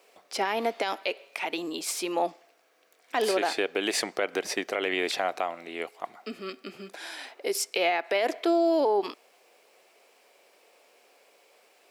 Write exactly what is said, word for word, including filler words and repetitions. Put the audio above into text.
Chinatown è carinissimo. Allora, sì, sì, è bellissimo perdersi tra le vie di Chinatown lì. Io, uh-huh, uh-huh. È aperto